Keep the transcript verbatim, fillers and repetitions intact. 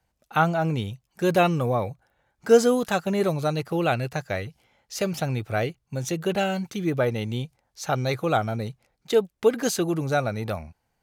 आं आंनि गोदान न'आव गोजौ थाखोनि रंजानायखौ लानो थाखाय सेमसांनिफ्राय मोनसे गोदान टिभि बायनायनि साननायखौ लानानै जोबोद गोसो गुदुं जानानै दं।